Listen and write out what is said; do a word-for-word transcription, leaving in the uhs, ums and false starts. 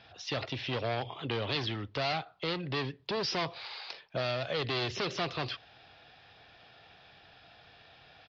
certifieront de résultats et des deux cents euh, et des cinq cent trente